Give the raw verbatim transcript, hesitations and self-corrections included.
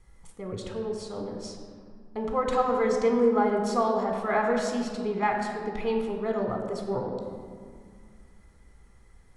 There was total stillness, and poor Tulliver's dimly lighted soul had forever ceased to be vexed with the painful riddle of this world.